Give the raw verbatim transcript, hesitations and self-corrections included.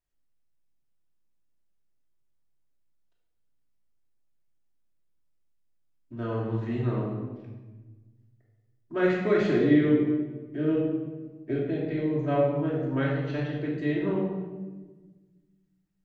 Não, não vi não. Mas, poxa, eu, eu, eu tentei usar algumas imagens do ChatGPT e não.